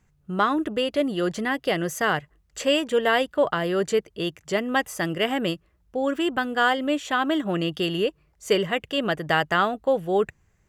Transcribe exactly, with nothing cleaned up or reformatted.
Mountbatten योजना के अनुसार छह जुलाई को आयोजित एक जनमत संग्रह में पूर्वी बंगाल में शामिल होने के लिए सिलहट के मतदाताओं को वोट